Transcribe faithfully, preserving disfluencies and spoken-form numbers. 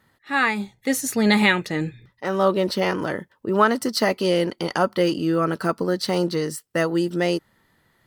Hi, this is Lena Hampton. And Logan Chandler. We wanted to check in and update you on a couple of changes that we've made.